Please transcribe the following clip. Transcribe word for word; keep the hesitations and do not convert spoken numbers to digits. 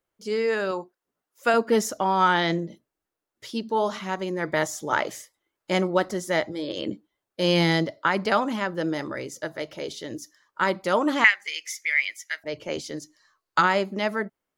do focus on people having their best life. And what does that mean? And I don't have the memories of vacations. I don't have the experience of vacations. I've never